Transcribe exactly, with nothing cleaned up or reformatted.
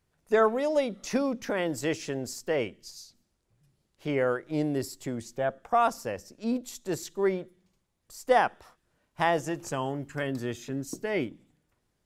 There are really two transition states here in this two-step process. Each discrete step has its own transition state.